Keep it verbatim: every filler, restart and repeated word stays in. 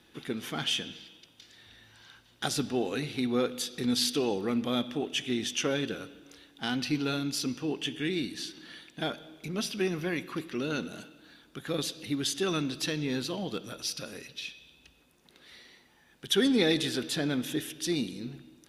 fashion. As a boy, he worked in a store run by a Portuguese trader, and he learned some Portuguese. Now, he must have been a very quick learner, because he was still under ten years old at that stage. Between the ages of ten and fifteen,